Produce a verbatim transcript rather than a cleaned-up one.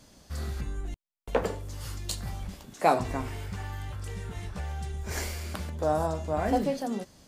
Calma, calma. Papai. Tá fechando.